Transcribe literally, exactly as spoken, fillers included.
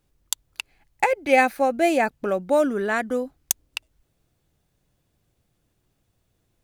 Eɖe afɔ be yeakplɔ bɔlu la ɖo.